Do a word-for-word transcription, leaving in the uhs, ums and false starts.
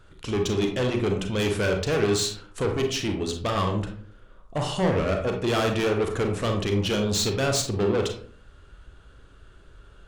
clear to the elegant Mayfair terrace for which he was bound, a horror at the idea of confronting Jones Sebastable at